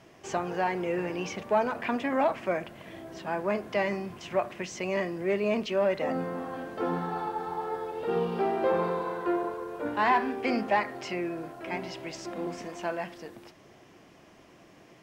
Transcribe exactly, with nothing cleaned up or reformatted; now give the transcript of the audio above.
Songs I knew, and he said, why not come to Rockford? So I went down to Rockford singing and really enjoyed it. I haven't been back to Canterbury School since I left it.